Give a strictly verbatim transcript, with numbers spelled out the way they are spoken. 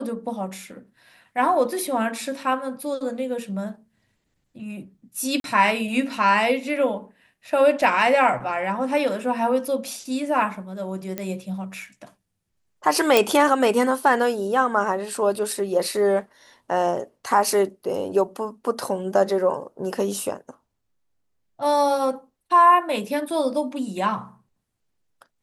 就不好吃。然后我最喜欢吃他们做的那个什么鱼鸡排、鱼排这种稍微炸一点儿吧。然后他有的时候还会做披萨什么的，我觉得也挺好吃的。它是每天和每天的饭都一样吗？还是说就是也是，呃，它是对有不不同的这种你可以选的？呃，他每天做的都不一样。